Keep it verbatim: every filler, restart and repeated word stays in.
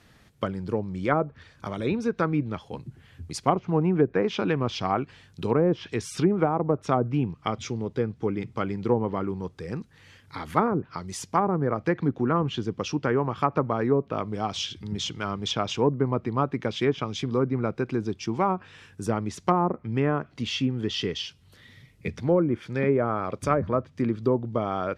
פלינדרום מיד, אבל האם זה תמיד נכון? מספר שמונים ותשע למשל דורש עשרים וארבעה צעדים עד שהוא נותן פלינדרום, אבל הוא נותן, אבל המספר המרתק מכולם, שזה פשוט היום אחת הבעיות המשעשעות במתמטיקה, שיש אנשים לא יודעים לתת לזה תשובה, זה המספר מאה תשעים ושש. אתמול לפני ההרצאה החלטתי לבדוק